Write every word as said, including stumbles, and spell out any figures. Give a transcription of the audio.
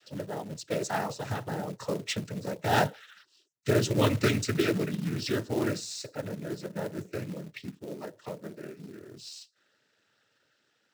in the development space. I also have my own coach and things like that. There's one thing to be able to use your voice, and then there's another thing when people like cover their ears.